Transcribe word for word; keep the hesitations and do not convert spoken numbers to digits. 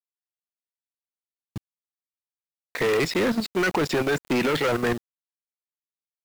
Ok, sí, eso es una cuestión de estilos realmente.